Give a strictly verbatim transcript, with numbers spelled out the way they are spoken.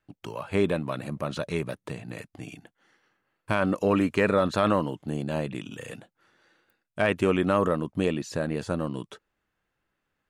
mutta heidän vanhempansa eivät tehneet niin. Hän oli kerran sanonut niin äidilleen. Äiti oli nauranut mielissään ja sanonut,